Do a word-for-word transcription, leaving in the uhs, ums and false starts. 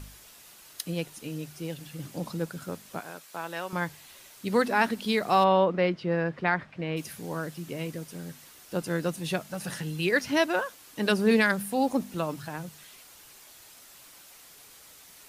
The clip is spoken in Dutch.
Inject, injecteren is misschien een ongelukkige pa parallel, maar je wordt eigenlijk hier al een beetje klaargekneed voor het idee dat, er, dat, er, dat, we, zo, dat we geleerd hebben en dat we nu naar een volgend plan gaan.